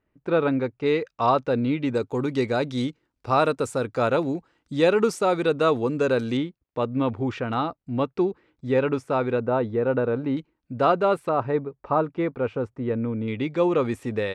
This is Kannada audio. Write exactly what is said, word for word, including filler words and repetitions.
ಚಿತ್ರರಂಗಕ್ಕೆ ಆತ ನೀಡಿದ ಕೊಡುಗೆಗಾಗಿ ಭಾರತ ಸರ್ಕಾರವು ಎರಡು ಸಾವಿರದ ಒಂದರಲ್ಲಿ ಪದ್ಮಭೂಷಣ ಮತ್ತು ಎರಡು ಸಾವಿರದ ಎರಡರಲ್ಲಿ ದಾದಾಸಾಹೇಬ್ ಫಾಲ್ಕೆ ಪ್ರಶಸ್ತಿಯನ್ನು ನೀಡಿ ಗೌರವಿಸಿದೆ.